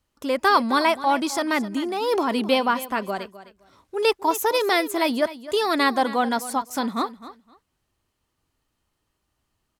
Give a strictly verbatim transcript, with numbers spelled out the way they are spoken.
ले त मलाई अडिसनमा दिनैभरि बेवास्ता गरे। उनले कसरी मान्छेलाई यति अनादर गर्न सक्छन् हँ?